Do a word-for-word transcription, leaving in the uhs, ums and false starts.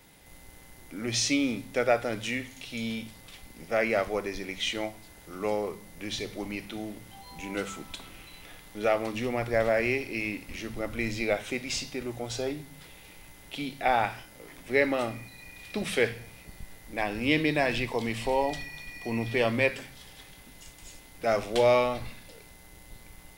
le signe tant attendu qu'il va y avoir des élections lors de ces premiers tours du neuf août. Nous avons durement travaillé et je prends plaisir à féliciter le Conseil qui a vraiment tout fait, n'a rien ménagé comme effort pour nous permettre d'avoir